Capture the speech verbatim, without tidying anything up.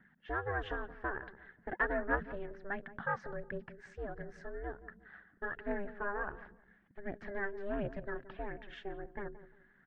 Jean Valjean thought that other ruffians might possibly be concealed in some nook, not very far off, and that Thénardier did not care to share with them.